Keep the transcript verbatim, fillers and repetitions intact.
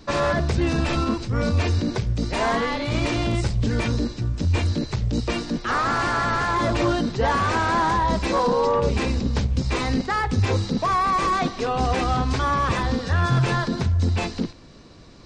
To prove that it is true, I would die for you, and that's why you're